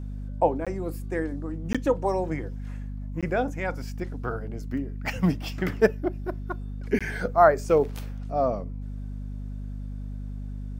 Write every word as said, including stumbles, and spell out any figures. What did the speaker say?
Oh, now you was staring. Get your butt over here. He does. He has a sticker burr in his beard. All right, so um,